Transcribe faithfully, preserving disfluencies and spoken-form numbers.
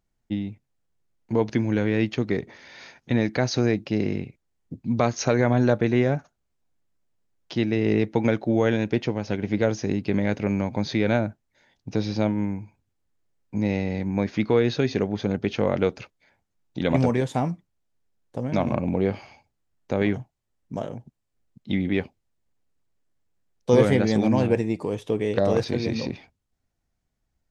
Y Optimus le había dicho que en el caso de que va, salga mal la pelea, que le ponga el cubo a él en el pecho para sacrificarse y que Megatron no consiga nada. Entonces Sam eh, modificó eso y se lo puso en el pecho al otro y lo ¿Y mató. murió Sam también No, o no, no no? murió, está vivo Vale, vale. y vivió. Todavía Luego en sigue la viviendo, ¿no? Es segunda, verídico esto que todavía claro, está sí, sí, sí. viviendo.